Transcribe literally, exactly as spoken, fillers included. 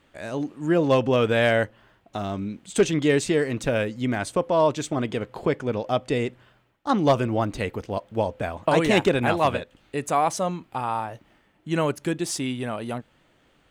A real low blow there. Um, switching gears here into UMass football, just want to give a quick little update. I'm loving One Take with Lo- Walt Bell. Oh, I can't yeah. get enough I love of it. it. It's awesome. Uh, you know, it's good to see, you know, a young